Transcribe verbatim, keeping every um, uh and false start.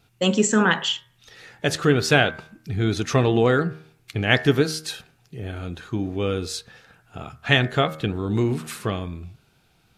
Thank you so much. That's Kareem Assad, who's a Toronto lawyer, an activist, and who was uh, handcuffed and removed from